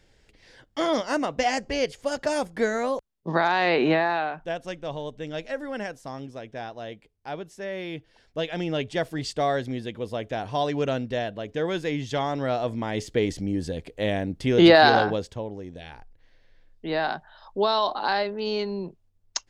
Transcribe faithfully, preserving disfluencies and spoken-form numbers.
Oh, I'm a bad bitch. Fuck off, girl. Right, yeah. That's like the whole thing. Like everyone had songs like that. Like I would say, like I mean, like Jeffree Star's music was like that. Hollywood Undead. Like there was a genre of MySpace music, and Tila Tequila yeah. was totally that. Yeah. Well, I mean,